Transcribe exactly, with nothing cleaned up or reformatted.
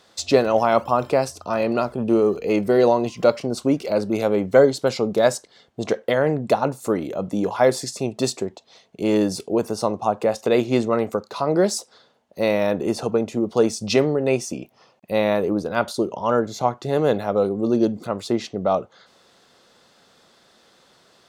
Gen Ohio podcast. I am not going to do a, a very long introduction this week as we have a very special guest. Mister Aaron Godfrey of the Ohio sixteenth District is with us on the podcast today. He is running for Congress and is hoping to replace Jim Renacci. And it was an absolute honor to talk to him and have a really good conversation about